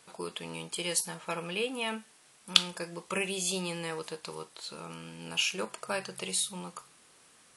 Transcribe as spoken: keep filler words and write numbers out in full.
Какое-то у нее интересное оформление, как бы прорезиненная вот эта вот нашлепка, этот рисунок.